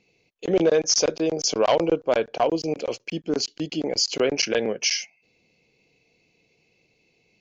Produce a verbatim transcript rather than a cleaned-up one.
Immense setting surrounded by thousands of people speaking a strange language.